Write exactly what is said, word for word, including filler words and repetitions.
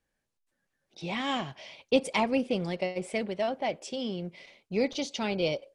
Yeah, it's everything. Like I said, without that team, you're just trying to